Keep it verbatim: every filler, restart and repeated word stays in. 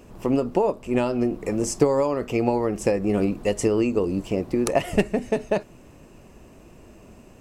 from the book, you know, and the, and the store owner came over and said, you know, that's illegal, you can't do that.